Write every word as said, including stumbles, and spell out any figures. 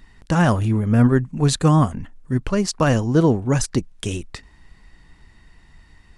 dial, he remembered, was gone, replaced by a little rustic gate.